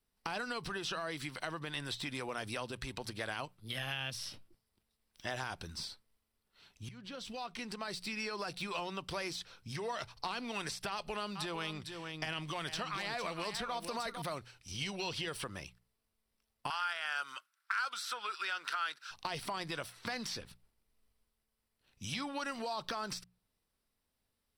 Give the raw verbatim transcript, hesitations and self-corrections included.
I don't know, Producer Ari, if you've ever been in the studio when I've yelled at people to get out. Yes. That happens. You just walk into my studio like you own the place. You're. I'm going to stop what I'm doing, I'm doing and I'm going to turn. Going I, to, I will turn I, off I will the microphone. Off. You will hear from me. I am absolutely unkind. I find it offensive. You wouldn't walk on stage